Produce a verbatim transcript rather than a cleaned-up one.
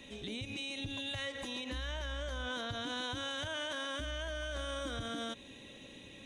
لملتنا